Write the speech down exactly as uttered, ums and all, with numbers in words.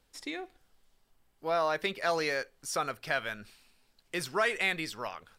to you? Well, I think Elliot, son of Kevin, is right and he's wrong.